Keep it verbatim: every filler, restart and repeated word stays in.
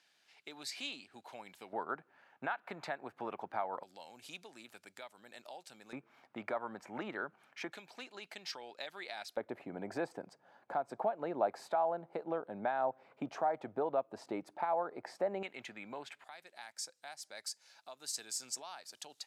It was he who coined the word. Not content with political power alone, he believed that the government, and ultimately the government's leader, should completely control every aspect of human existence. Consequently, like Stalin, Hitler, and Mao, he tried to build up the state's power, extending it into the most private aspects of the citizens' lives. A